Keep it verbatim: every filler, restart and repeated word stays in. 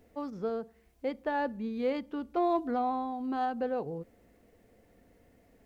Est habillée tout en blanc, ma belle rose.